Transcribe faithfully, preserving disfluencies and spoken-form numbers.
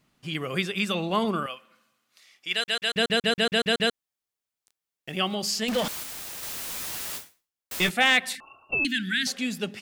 hero. He's, he's a loner. Of, he does, does, does, does, does, does, does, and he almost single. In fact, he even rescues the people.